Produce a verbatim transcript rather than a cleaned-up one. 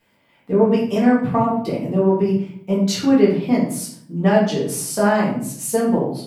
There will be inner prompting, and there will be intuitive hints, nudges, signs, symbols,